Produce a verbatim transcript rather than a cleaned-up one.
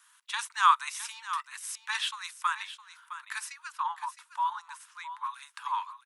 Just now they seemed especially funny because he was almost falling asleep while he talked.